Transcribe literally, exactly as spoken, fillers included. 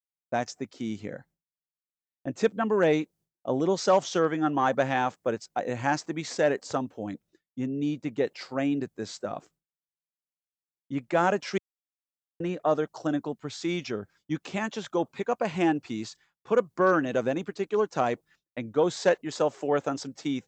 That's the key here. And tip number eight, a little self-serving on my behalf, but it's it has to be said at some point. You need to get trained at this stuff. You got to treat any other clinical procedure. You can't just go pick up a handpiece, put a burr in it of any particular type, and go set yourself forth on some teeth